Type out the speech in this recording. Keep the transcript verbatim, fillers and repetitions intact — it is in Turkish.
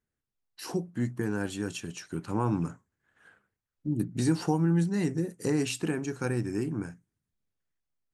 Çok büyük bir enerji açığa çıkıyor, tamam mı? Şimdi bizim formülümüz neydi? E eşittir mc kareydi değil mi?